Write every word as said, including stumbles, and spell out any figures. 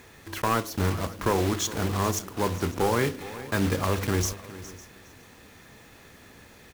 The tribesmen approached and asked what the boy and the alchemist